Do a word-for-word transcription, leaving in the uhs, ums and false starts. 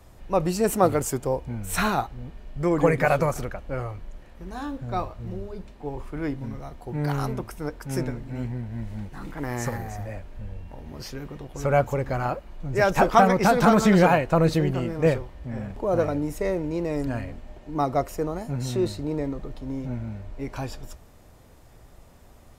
まあビジネスマンからすると、うん、さあどうこれからどうするか、うん、なんかもう一個古いものがこうガーンとくっついた時になんかね、そうですね、面白いことこれそれはこれからいや楽しみがはい楽しみにね。ここはだからにせんにねんまあ学生のね修士にねんの時に会社を作って